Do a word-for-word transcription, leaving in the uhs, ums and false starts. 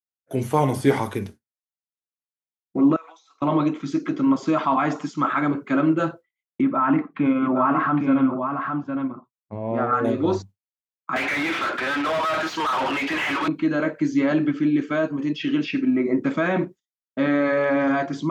يكون فيها نصيحة كده. والله بُص، طالما جيت في سكة النصيحة وعايز تسمع حاجة من الكلام ده، يبقى عليك يبقى وعلى عليك حمزة نمرة. وعلى حمزة نمرة. يعني بُص، آه. هيكيّفك، اللي هو بقى تسمع أغنيتين حلوين كده، ركّز يا قلبي في اللي فات ما تنشغلش باللي ج أنت فاهم؟ آآ هتسمع